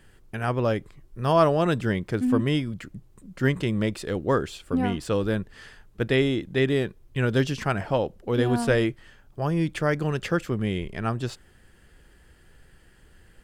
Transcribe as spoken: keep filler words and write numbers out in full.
And I'll be like, no, I don't want to drink. Because mm-hmm. for me, dr- drinking makes it worse for yeah. me. So then, but they, they didn't, you know, they're just trying to help. Or they yeah. would say, why don't you try going to church with me? And I'm just,